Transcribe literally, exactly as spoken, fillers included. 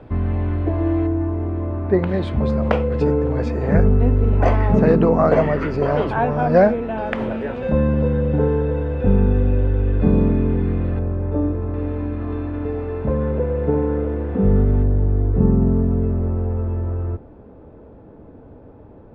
Ting ni semua selamat makcik. Terima kasih ya. Saya doakan makcik sihat semua ya.